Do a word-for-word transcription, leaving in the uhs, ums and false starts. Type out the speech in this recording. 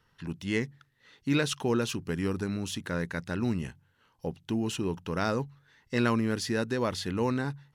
luthier y la Escola Superior de Música de Cataluña. Obtuvo su doctorado en la Universidad de Barcelona